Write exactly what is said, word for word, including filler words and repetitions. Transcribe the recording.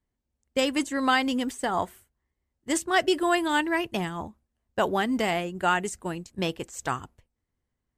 David's reminding himself, this might be going on right now, but one day God is going to make it stop.